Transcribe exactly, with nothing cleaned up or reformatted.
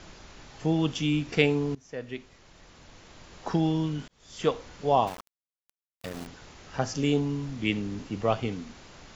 Fuji King Cedric, Khoo Seok Wah, and Haslim bin Ibrahim.